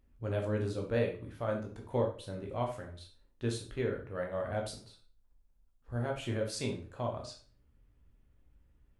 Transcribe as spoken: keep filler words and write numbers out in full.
Whenever it is obeyed, we find that the corpse and the offerings disappear during our absence. Perhaps you have seen the cause.